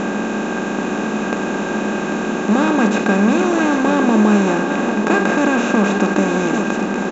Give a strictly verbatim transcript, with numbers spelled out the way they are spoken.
Мамочка, милая мама моя, как хорошо, что ты есть.